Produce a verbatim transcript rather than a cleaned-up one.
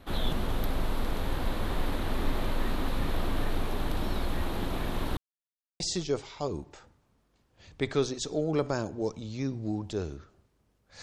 Message of hope, because it's all about what you will do.